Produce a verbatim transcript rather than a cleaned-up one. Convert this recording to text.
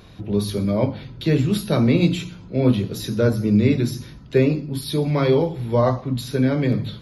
populacional, que é justamente onde as cidades mineiras têm o seu maior vácuo de saneamento.